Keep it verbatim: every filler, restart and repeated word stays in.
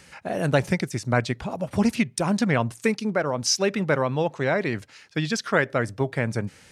and they think it's this magic part. But what have you done to me? I'm thinking better, I'm sleeping better, I'm more creative. So you just create those bookends, and